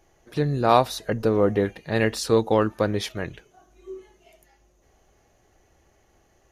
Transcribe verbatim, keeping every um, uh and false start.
Chaplin laughs at the verdict and its so-called punishment.